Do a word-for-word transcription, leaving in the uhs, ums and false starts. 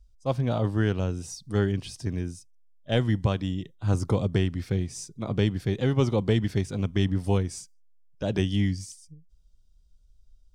something that I've realised is very interesting is everybody has got a baby face. Not a baby face. Everybody's got a baby face and a baby voice that they use.